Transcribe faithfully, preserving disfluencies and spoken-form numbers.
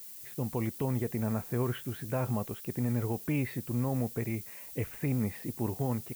των πολιτών για την αναθεώρηση του συντάγματος και την ενεργοποίηση του νόμου περί ευθύνης υπουργών και